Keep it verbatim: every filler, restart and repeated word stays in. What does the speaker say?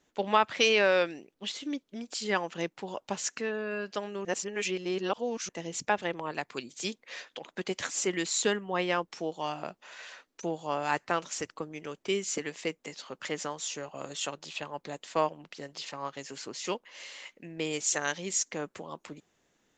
Pour moi, après, hem, je suis mi mitigée en vrai pour parce que dans nos nationaux, les langues rouges ne s'intéressent pas vraiment à la politique, donc peut-être c'est le seul moyen pour, heu, pour, heu, atteindre cette communauté, c'est le fait d'être présent sur, heu, sur différentes plateformes ou bien différents réseaux sociaux, mais c'est un risque, pour un politique